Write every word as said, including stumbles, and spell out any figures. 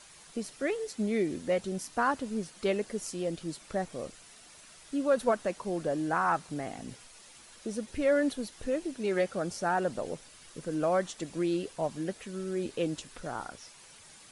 His friends knew that in spite of his delicacy and his prattle, he was what they called a live man. His appearance was perfectly reconcilable with a large degree of literary enterprise.